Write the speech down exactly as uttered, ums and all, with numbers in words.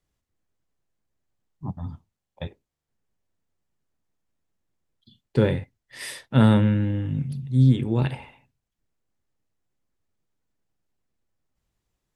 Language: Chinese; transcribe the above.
啊，对对，嗯，意外，